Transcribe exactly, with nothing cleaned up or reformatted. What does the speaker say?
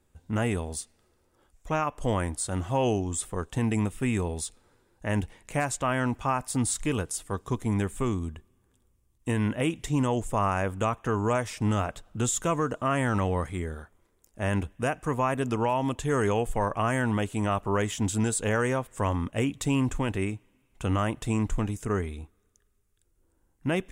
nails, plow points and hoes for tending the fields, and cast-iron pots and skillets for cooking their food. In eighteen oh five, Doctor Rush Nutt discovered iron ore here, and that provided the raw material for iron-making operations in this area from eighteen twenty to nineteen twenty-three. Napier